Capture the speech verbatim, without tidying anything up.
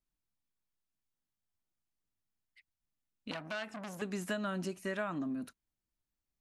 Ya belki biz de bizden öncekileri anlamıyorduk.